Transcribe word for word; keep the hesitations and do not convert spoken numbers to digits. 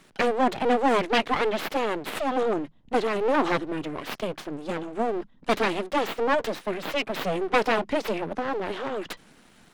I would, in a word, make her understand, see alone, that I know how the murderer escaped from the Yellow Room, that I have guessed the motives for her secrecy, and that I pity her with all my heart.